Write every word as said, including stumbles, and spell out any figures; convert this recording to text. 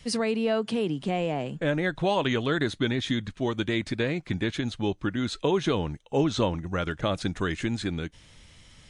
News Radio K D K A. An air quality alert has been issued for the day today. Conditions will produce ozone, ozone rather concentrations in the